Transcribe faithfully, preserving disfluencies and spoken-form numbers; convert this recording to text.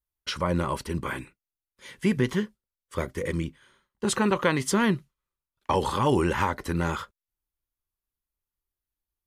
Schweine auf den Beinen. »Wie bitte?« fragte Emmy. »Das kann doch gar nicht sein.« Auch Raoul hakte nach.